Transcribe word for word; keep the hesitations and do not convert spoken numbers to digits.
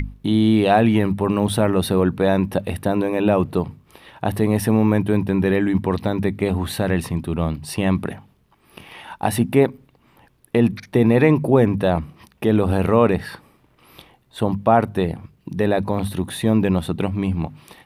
y alguien por no usarlo se golpea estando en el auto, hasta en ese momento entenderé lo importante que es usar el cinturón, siempre. Así que el tener en cuenta que los errores son parte de la construcción de nosotros mismos,